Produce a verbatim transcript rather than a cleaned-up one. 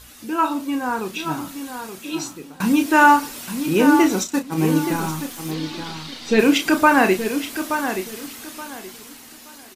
Byla hodně náročná. Místy hnitá, jinde zase kamenitá. Ceruška Panary, ceruška Panary, ceruška Panary.